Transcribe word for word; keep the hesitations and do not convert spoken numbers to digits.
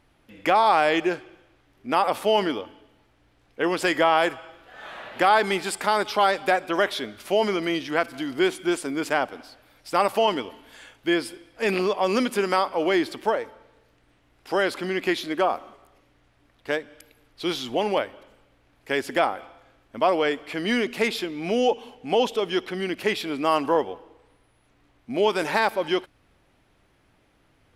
guide, not a formula. Everyone say guide. Guide, guide means just kind of try it that direction. Formula means you have to do this, this, and this happens. It's not a formula. There's an unlimited amount of ways to pray. Prayer is communication to God. Okay? So this is one way. Okay, it's a guide. And by the way, communication, more, most of your communication is nonverbal. More than half of your